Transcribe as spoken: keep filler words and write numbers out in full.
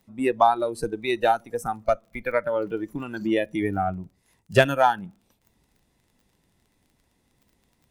බිය බාල ඖෂධ බිය ජාතික සම්පත් පිට රටවලට විකුණන බිය ඇති වෙලාලු. ජනරාණි